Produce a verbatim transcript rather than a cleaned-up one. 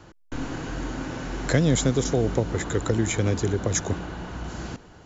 конечно это слово папочка колючая на теле пачку